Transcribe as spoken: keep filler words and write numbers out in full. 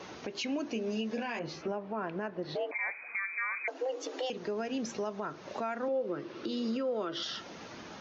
Почему ты не играешь слова? Надо же. Мы теперь говорим слова. Корова и еж.